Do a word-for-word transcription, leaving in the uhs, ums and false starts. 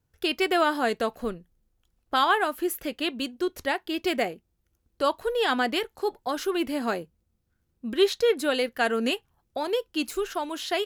কেটে দেওয়া হয় তখন, পাওয়ার অফিস থেকে বিদ্যুৎটা কেটে দেয়, তখনই আমাদের খুব অসুবিধে হয়, বৃষ্টির জলের কারণে অনেক কিছু সমস্যাই